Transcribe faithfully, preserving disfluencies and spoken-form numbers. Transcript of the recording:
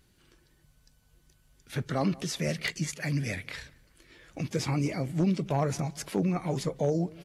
Verbranntes Werk ist ein Werk. Und das habe ich auch einen wunderbaren Satz gefunden, also auch